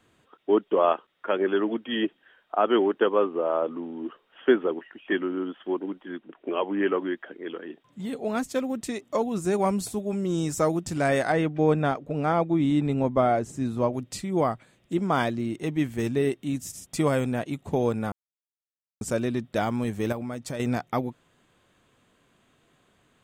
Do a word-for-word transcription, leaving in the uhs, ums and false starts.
kodwa khangelela ukuthi abe wodwa abazalu feza kuhluhlelo lolusibona ukuthi kungabuyelwa kuyekhangelwa yini. Ye ungasitshela ukuthi okuze kwamsukumisa ukuthi laye ayebona kungakuyini, ngoba sizwa kuthiwa imali ebivele ithiwa yona ikhona saleli damu ivela kuma China aku